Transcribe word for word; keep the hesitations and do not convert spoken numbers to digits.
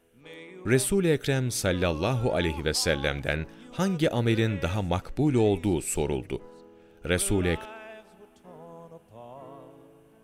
Resul-i Ekrem sallallahu aleyhi ve sellem'den hangi amelin daha makbul olduğu soruldu. Resul-i Ekrem